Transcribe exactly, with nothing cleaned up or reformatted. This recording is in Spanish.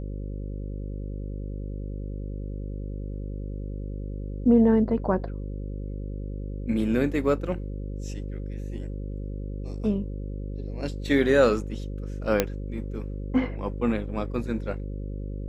mil noventa y cuatro. ¿mil noventa y cuatro? Sí, creo que sí. Sí. Es lo más chévere de dos dígitos. A ver, di tú. Me voy a poner, me voy a concentrar.